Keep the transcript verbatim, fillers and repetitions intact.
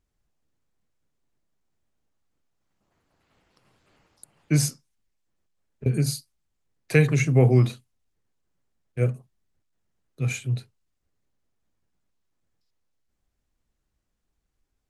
Ist, ist technisch überholt. Ja, das stimmt.